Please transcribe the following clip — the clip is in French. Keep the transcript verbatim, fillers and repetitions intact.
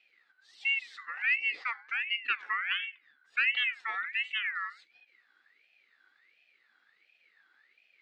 six soixante-dix, quatre-vingts, cinquante-cinq, dix-neuf.